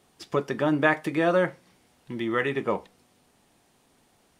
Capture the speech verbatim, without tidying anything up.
Let's put the gun back together and be ready to go.